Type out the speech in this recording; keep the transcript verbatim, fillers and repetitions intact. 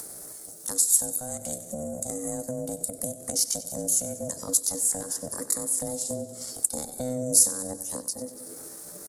Das zur Rödecken gehörende Gebiet besteht im Süden aus der flachen Ackerflächen der Ilm-Saale-Platte.